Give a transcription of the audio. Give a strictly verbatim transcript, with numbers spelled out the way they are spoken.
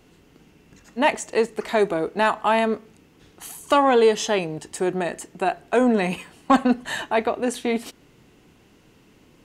Next is the Kobo. Now, I am thoroughly ashamed to admit that only when I got this view